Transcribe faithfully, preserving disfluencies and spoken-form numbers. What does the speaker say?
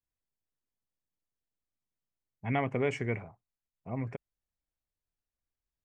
انا ما تابعش غيرها. اه.